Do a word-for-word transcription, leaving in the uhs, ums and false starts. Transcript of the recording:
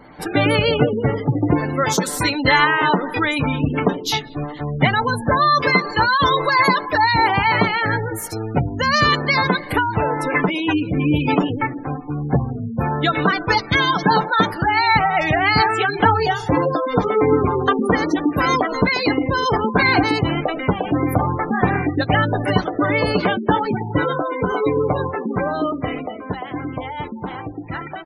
me. At first you seemed out of reach, and I was going nowhere fast. That didn't occur to me. You might be out of my class, you know you. I said you fool me, you fool me. You got to feel free, you know you do.